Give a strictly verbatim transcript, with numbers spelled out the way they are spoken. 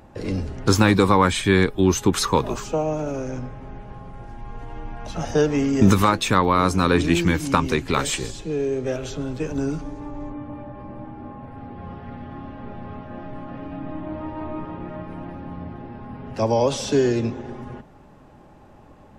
Znajdowała się u stóp schodów. Dwa ciała znaleźliśmy w tamtej klasie.